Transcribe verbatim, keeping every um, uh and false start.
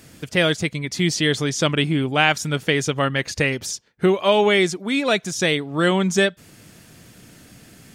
if Taylor's taking it too seriously, somebody who laughs in the face of our mixtapes, who always, we like to say, ruins it.